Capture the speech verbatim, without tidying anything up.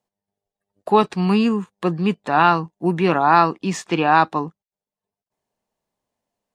Кот мыл, подметал, убирал и стряпал.